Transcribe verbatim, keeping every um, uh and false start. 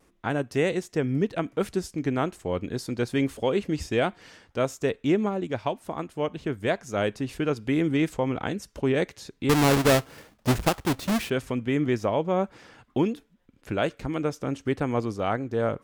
einer der ist, der mit am öftesten genannt worden ist. Und deswegen freue ich mich sehr, dass der ehemalige Hauptverantwortliche werkseitig für das B M W Formel eins Projekt, ehemaliger de facto Teamchef von B M W Sauber und vielleicht kann man das dann später mal so sagen, der